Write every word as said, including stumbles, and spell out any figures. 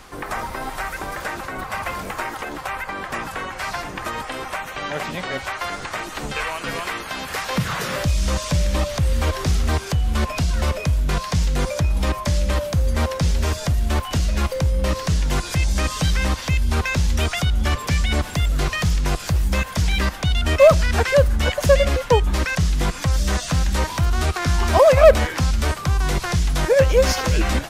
Martin, you good? They're on, they're on. Is he?